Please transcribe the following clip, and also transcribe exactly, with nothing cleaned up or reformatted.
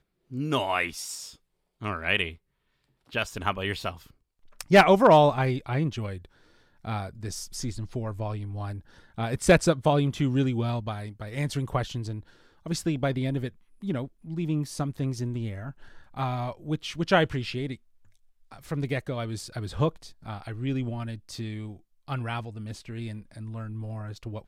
Nice. Alrighty. Justin, how about yourself? Yeah, overall, I, I enjoyed uh, this season four, volume one. Uh, it sets up volume two really well by by answering questions, and obviously by the end of it, you know, leaving some things in the air, uh, which which I appreciate. It, from the get go, I was I was hooked. Uh, I really wanted to unravel the mystery and, and learn more as to what